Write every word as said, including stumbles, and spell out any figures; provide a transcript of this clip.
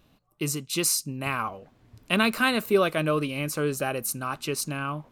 Is it just now? And I kind of feel like I know the answer is that it's not just now.